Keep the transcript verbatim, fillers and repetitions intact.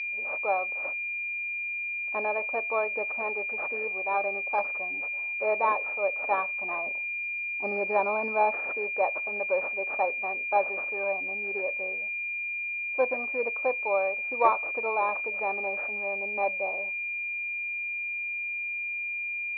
Scrubs. Another clipboard gets handed to Steve without any questions. They're that short-staffed tonight. And the adrenaline rush Steve gets from the burst of excitement buzzes through him immediately. Flipping through the clipboard, he walks to the last examination room in med bay.